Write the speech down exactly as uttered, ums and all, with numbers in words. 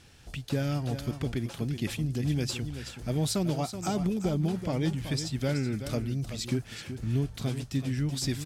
Picard entre pop électronique et film d'animation. Avant ça, on aura abondamment parlé du festival Travelling, puisque notre invité du jour, c'est